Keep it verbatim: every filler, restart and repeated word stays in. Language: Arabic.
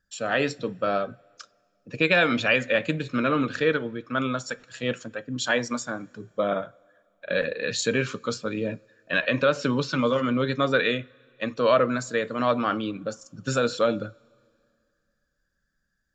مش عايز تبقى انت كده كده مش عايز، اكيد بتتمنى لهم الخير وبيتمنى لنفسك الخير، فانت اكيد مش عايز مثلا تبقى آه، الشرير في القصه دي يعني. يعني انت بس بتبص الموضوع من وجهه نظر ايه، انتوا اقرب الناس ليا، طب انا اقعد مع مين؟ بس بتسال السؤال ده.